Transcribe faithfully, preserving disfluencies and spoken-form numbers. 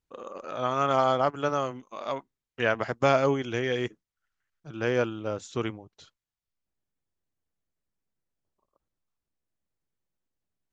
انا الالعاب اللي انا أو- يعني بحبها قوي اللي هي ايه، اللي هي الستوري مود.